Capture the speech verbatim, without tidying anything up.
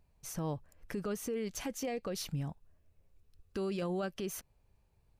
그것을 차지할 것이며 또 여호와께서